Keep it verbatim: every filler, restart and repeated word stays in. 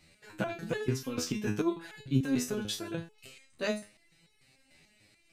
Tak, taki jest polski tytuł i to jest Story cztery. Tak?